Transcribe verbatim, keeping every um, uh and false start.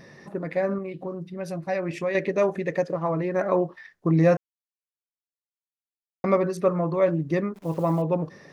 في مكان يكون فيه مثلا حيوي شويه كده وفي دكاتره حوالينا او كليات. اما بالنسبه لموضوع الجيم هو طبعا موضوع